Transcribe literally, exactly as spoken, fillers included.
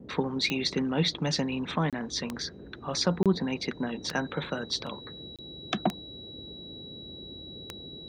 Forms used in most mezzanine financings are subordinated notes and preferred stock.